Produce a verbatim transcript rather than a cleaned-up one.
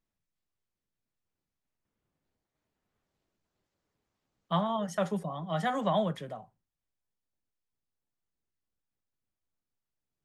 哦，下厨房啊，下厨房我知道。